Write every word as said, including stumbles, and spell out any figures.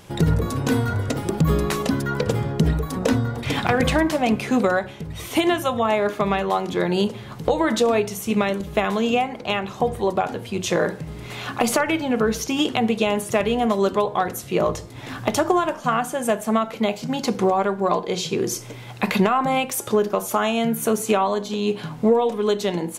I returned to Vancouver, thin as a wire from my long journey, overjoyed to see my family again and hopeful about the future. I started university and began studying in the liberal arts field. I took a lot of classes that somehow connected me to broader world issues: economics, political science, sociology, world religion, and